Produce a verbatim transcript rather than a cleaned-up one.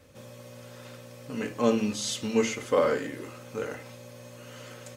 Let me unsmushify you there.